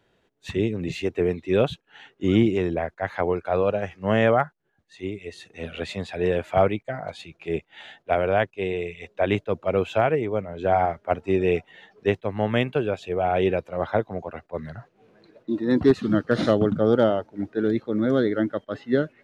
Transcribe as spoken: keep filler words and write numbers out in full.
¿sí? Un diecisiete veintidós, y eh, la caja volcadora es nueva, ¿sí? Es, es recién salida de fábrica, así que la verdad que está listo para usar, y bueno, ya a partir de, de estos momentos ya se va a ir a trabajar como corresponde, ¿no? Intendente, es una caja volcadora, como usted lo dijo, nueva, de gran capacidad.